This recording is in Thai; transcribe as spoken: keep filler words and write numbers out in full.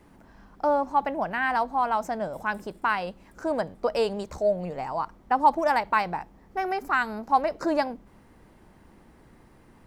เออพอเป็นหัวหน้าแล้วพอเราเสนอความคิดไปคือเหมือนตัวเองมีธงอยู่แล้วอะแล้วพอพูดอะไรไปแบบแม่งไม่ฟังพอไม่คือยัง